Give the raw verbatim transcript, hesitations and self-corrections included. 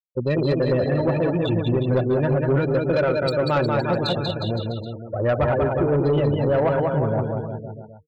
Kemudian madaxweynaha waxay u jeediyeen madaxweynaha dowladda federaalka Soomaaliya Xasan Sheekh Maxamuud waxyaabaha ay ku ogeeyeen ayaa wax wax